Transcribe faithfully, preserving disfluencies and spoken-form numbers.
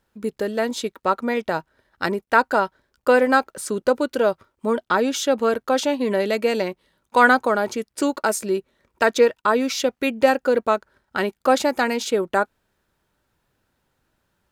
भितरल्यान शिकपाक मेळटा आनी ताका कर्णाक सूतपुत्र म्हूण आयुश्यभर कशें हिणयलें गेलें कोणा कोणाची चूक आसली ताचेर आयुश्य पिड्ड्यार करपाक आनी कशें ताणें शेवटाक